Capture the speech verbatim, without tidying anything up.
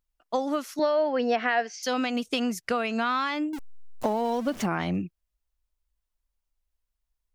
overflow when you have so many things going on all the time.